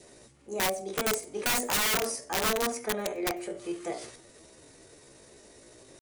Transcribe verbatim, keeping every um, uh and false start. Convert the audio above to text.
Yes, because because I was I was kind of electrocuted.